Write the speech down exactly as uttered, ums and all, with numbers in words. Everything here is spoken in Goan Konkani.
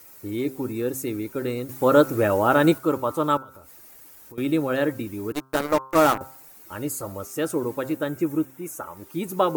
हे कुरियर सेवे कडेन परत वेव्हार आनीक करपाचो ना म्हाका. पयलीं म्हळ्यार डिलिव्हरी जाल्लो कळाव आनी समस्या सोडोवपाची तांची वृत्ती सामकीच बाबत.